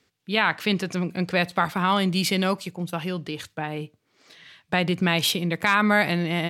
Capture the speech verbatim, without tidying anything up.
ja, ik vind het een, een kwetsbaar verhaal. In die zin ook, je komt wel heel dicht bij, bij dit meisje in de kamer. En,